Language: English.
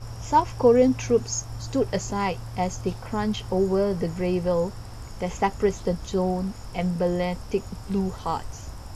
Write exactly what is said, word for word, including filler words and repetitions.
South Korean troops stood aside as they crunched over the gravel that separates the zone and Baltic Blue Hearts.